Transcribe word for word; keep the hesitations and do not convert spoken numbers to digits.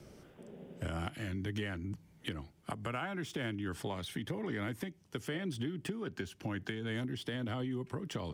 Uh, and again, you know, uh, but I understand your philosophy totally, and I think the fans do too at this point. They they understand how you approach all